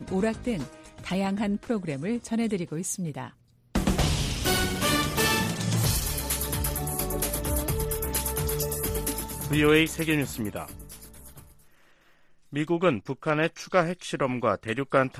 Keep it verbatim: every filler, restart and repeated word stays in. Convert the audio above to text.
오락된 다양한 프로그램을 전해드리고 있습니다. 브이오에이 세계뉴스입니다. 미국은 북한의 추가 핵실험과 대륙간